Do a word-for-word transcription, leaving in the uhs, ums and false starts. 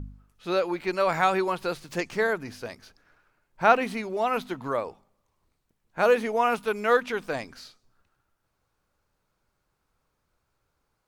so that we can know how he wants us to take care of these things. How does he want us to grow? How does he want us to nurture things?